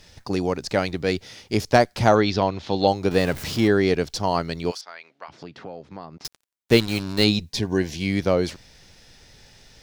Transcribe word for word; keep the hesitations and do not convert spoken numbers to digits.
what it's going to be. If that carries on for longer than a period of time, and you're saying roughly twelve months, then you need to review those